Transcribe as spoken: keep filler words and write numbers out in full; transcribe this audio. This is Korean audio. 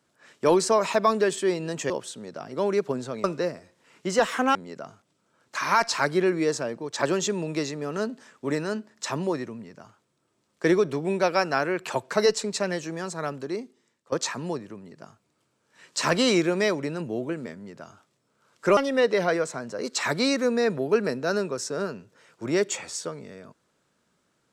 여기서 해방될 수 있는 죄가 없습니다. 이건 우리의 본성이에요. 그런데 이제 하나입니다. 다 자기를 위해 살고 자존심 뭉개지면은 우리는 잠 못 이룹니다. 그리고 누군가가 나를 격하게 칭찬해주면 사람들이 그거 잠 못 이룹니다. 자기 이름에 우리는 목을 맵니다. 하나님에 대하여 산 자, 이 자기 이름에 목을 맨다는 것은 우리의 죄성이에요.